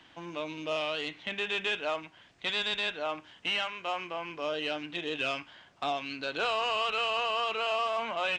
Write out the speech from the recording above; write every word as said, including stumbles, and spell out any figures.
bum bum ba hit it it um hit it it um yum bum bum ba yum did it um um da do do rum